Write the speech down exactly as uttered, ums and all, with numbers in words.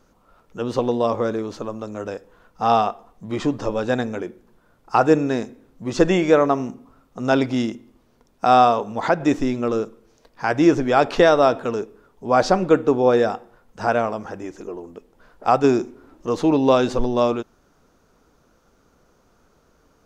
നബി സല്ലല്ലാഹു അലൈഹി വസല്ലം തങ്ങളുടെ ആ വിശുദ്ധ വചനങ്ങളിൽ അതിന് വിശദീകരണം നൽകി മുഹദ്ദിസീങ്ങൾ, ഹദീസ് വ്യാഖ്യാതാക്കൾ വശം കെട്ടുപോയ ധാരാളം ഹദീസുകളുണ്ട്. അത് റസൂലുള്ളാഹി സ്വല്ലല്ലാഹു അലൈഹി